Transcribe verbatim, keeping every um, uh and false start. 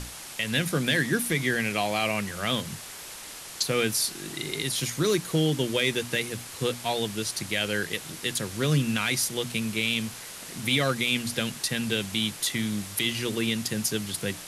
And then from there, you're figuring it all out on your own. So it's it's just really cool the way that they have put all of this together. It, it's a really nice looking game. V R games don't tend to be too visually intensive. Just they